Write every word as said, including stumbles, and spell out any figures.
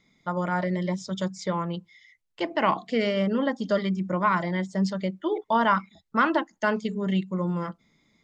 lavorare nelle associazioni, che però che nulla ti toglie di provare, nel senso che tu ora manda tanti curriculum,